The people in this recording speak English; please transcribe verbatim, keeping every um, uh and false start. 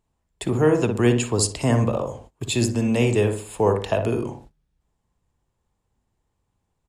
To her the bridge was tambo, which is the native for taboo.